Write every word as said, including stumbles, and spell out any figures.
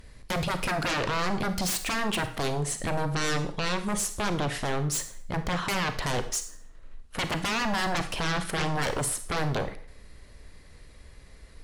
And he can go on into Stranger Things and evolve all the Splendor films into holotypes, for the very name of California is splendor.